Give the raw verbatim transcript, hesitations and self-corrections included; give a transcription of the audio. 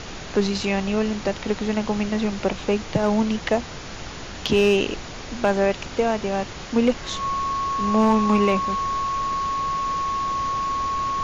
posición y voluntad. Creo que es una combinación perfecta, única, que vas a ver que te va a llevar muy lejos, muy muy lejos.